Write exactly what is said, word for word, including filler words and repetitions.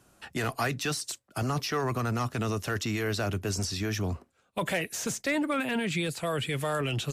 You know, I just, I'm not sure we're going to knock another thirty years out of business as usual. Okay, Sustainable Energy Authority of Ireland has